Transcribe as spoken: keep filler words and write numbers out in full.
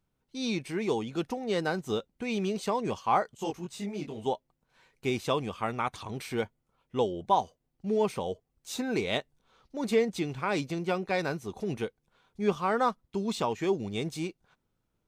一直有一个中年男子对一名小女孩做出亲密动作，给小女孩拿糖吃、搂抱、摸手、亲脸。目前警察已经将该男子控制。女孩呢读小学五年级，